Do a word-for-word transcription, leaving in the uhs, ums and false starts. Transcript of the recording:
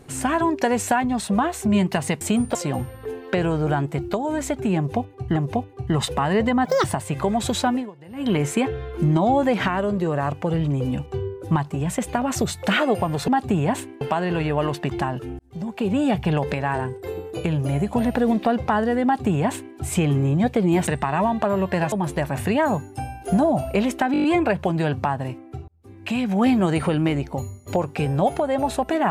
Pasaron tres años más mientras se sintió, pero durante todo ese tiempo, los padres de Matías, así como sus amigos de la iglesia, no dejaron de orar por el niño. Matías estaba asustado cuando su Matías, su padre lo llevó al hospital. No quería que lo operaran. El médico le preguntó al padre de Matías si el niño tenía, se preparaban para la operación más de resfriado. No, él está bien, respondió el padre. Qué bueno, dijo el médico, porque no podemos operar